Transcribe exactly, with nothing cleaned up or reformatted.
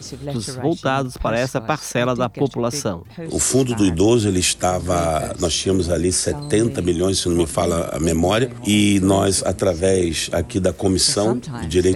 voltados para essa parcela da população. O fundo do idoso, ele estava, nós tínhamos ali setenta milhões, se não me falha a memória, e nós, através aqui da Comissão de Direitos